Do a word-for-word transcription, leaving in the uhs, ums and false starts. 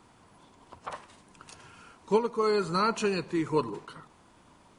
Koliko je značenje tih odluka?